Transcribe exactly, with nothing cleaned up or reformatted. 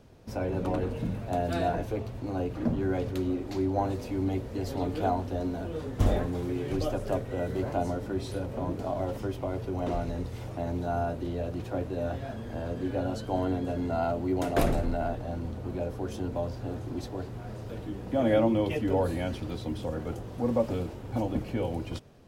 Excited about it, and uh, I think like you're right. We we wanted to make this one count, and uh, and we, we stepped up uh, big time. Our first uh, our first power play went on, and and uh, they uh, they tried to uh, they got us going, and then uh, we went on, and uh, and we got a fortunate ball. Uh, we scored. Thank you, Yanni. I don't know if you already answered this. I'm sorry, but what about the penalty kill, which is